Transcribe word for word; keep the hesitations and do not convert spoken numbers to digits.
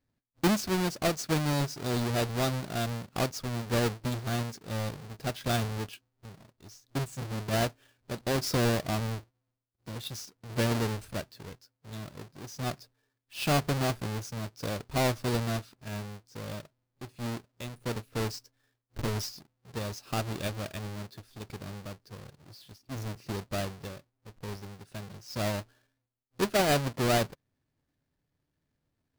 in-swingers, out-swingers. Uh, you had one um, out-swinger there behind uh, the touchline, which you know, is instantly bad, but also um, there's just very little threat to it. You know, it, it's not sharp enough and it's not uh, powerful enough, and uh, if you aim for the first post, there's hardly ever anyone to flick it on, but uh, it's just easily cleared by the opposing defenders. So if I have a gripe,